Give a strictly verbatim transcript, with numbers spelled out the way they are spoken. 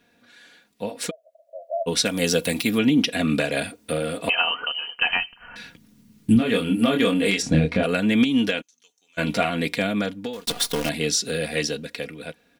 A felhasználó személyzeten kívül nincs embere. A... Nagyon, nagyon észnél kell lenni, mindent dokumentálni kell, mert borzasztó nehéz helyzetbe kerülhet.